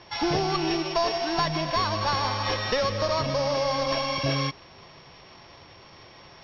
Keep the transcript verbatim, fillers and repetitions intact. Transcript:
juntos la llegada de otro amor.